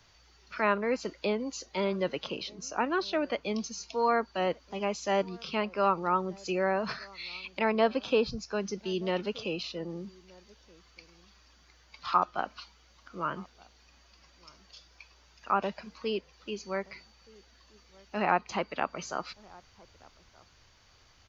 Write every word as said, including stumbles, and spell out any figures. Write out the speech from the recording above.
parameters of int and notifications. So I'm not sure what the int is for, but like I said, you can't go on wrong with zero. And our notification is going to be notification pop up. Come on. Autocomplete, please work. Okay, I'll type it out myself.